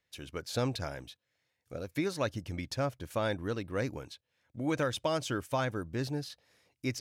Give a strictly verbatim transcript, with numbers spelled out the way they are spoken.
But sometimes, well, it feels like it can be tough to find really great ones. With our sponsor, Fiverr Business, it's